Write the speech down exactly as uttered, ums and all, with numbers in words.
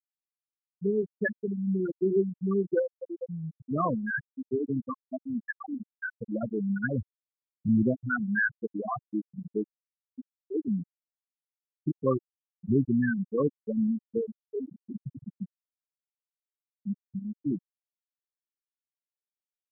No checking on their abilities, no going. No, massive buildings don't have any down at the level now. And you don't have massive losses in big buildings. People are losing their growth from these big buildings.